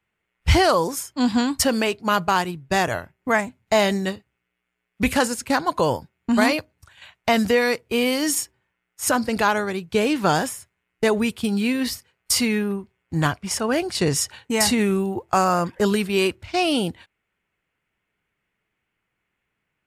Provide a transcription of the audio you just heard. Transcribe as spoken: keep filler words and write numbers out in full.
pills mm-hmm. to make my body better. Right. And because it's a chemical, mm-hmm. right? And there is something God already gave us that we can use to not be so anxious, yeah. to um, alleviate pain.